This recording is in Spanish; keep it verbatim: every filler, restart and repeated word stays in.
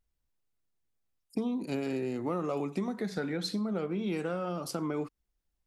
Sí, eh, bueno, la última que salió sí me la vi, era, o sea, me gustó